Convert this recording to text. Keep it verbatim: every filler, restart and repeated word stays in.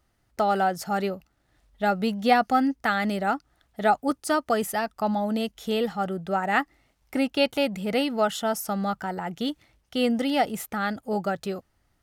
तल झऱ्यो र विज्ञापन तानेर र उच्च पैसा कमाउने खेलहरूद्वारा क्रिकेटले धेरै वर्षसम्मका लागि केन्द्रीय स्थान ओगट्यो।